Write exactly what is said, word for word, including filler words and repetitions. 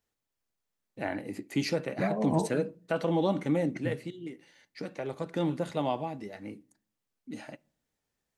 يعني في في شويه لا حتى هو المسلسلات بتاعت رمضان كمان تلاقي في شويه علاقات كده متداخله مع بعض يعني.